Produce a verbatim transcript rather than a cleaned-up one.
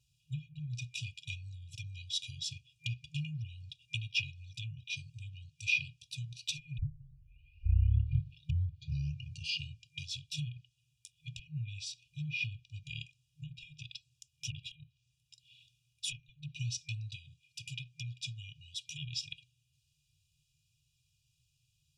Right now with the click and move the mouse cursor up and around in a general direction we want the shape to turn. Don't point at the shape as you turn. Upon release, your shape will be rotated. Pretty cool. So I'm going to press undo to put it back to where it was previously.